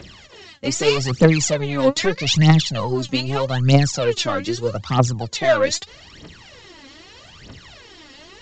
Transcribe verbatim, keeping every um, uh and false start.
They say he's a thirty-seven-year-old Turkish national who's being held on manslaughter charges with a possible terrorist.